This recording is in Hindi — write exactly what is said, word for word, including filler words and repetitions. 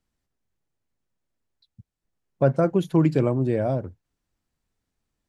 पता कुछ थोड़ी चला मुझे यार।